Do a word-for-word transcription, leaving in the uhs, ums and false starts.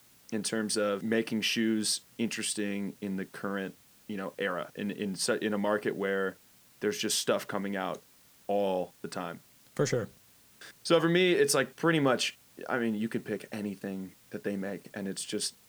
in terms of making shoes interesting in the current, you know, era, in in in a market where there's just stuff coming out all the time. For sure. So for me, it's like pretty much, I mean, you could pick anything that they make, and it's just